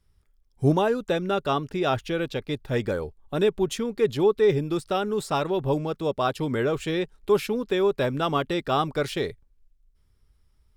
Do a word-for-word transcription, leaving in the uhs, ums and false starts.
હુમાયુ તેમના કામથી આશ્ચર્યચકિત થઈ ગયો અને પૂછ્યું કે જો તે હિન્દુસ્તાનનું સાર્વભૌમત્વ પાછું મેળવશે તો શું તેઓ તેમના માટે કામ કરશે.